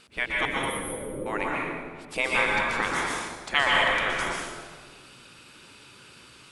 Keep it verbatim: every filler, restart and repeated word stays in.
He had good morning. Came back to prison. Terrible.